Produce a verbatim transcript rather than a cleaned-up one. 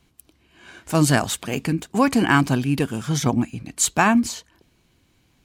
Vanzelfsprekend wordt een aantal liederen gezongen in het Spaans,